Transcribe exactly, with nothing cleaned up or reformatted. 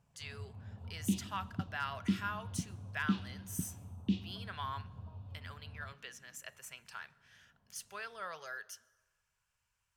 do is talk about how to balance being a mom and owning your own business at the same time. Spoiler alert,